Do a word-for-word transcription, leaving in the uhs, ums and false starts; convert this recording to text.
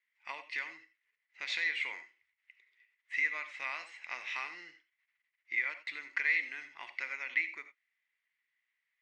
átján, það segir svo: Því var það að hann í öllum greinum átti að verða líkur